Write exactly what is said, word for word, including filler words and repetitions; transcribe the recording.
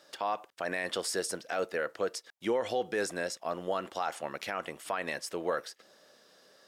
top financial systems out there. It puts your whole business on one platform, accounting, finance, the works.